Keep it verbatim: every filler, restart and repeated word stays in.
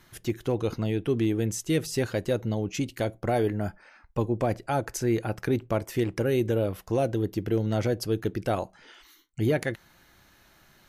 в ТикТоках, на Ютубе и в Инсте все хотят научить, как правильно покупать акции, открыть портфель трейдера, вкладывать и приумножать свой капитал. Я как